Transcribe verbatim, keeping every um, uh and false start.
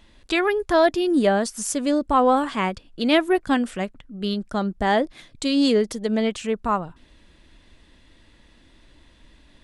During thirteen years, the civil power had, in every conflict, been compelled to yield to the military power.